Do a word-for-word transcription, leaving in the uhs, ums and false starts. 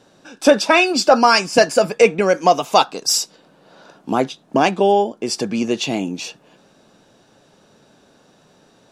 to change the mindsets of ignorant motherfuckers. My, my goal is to be the change.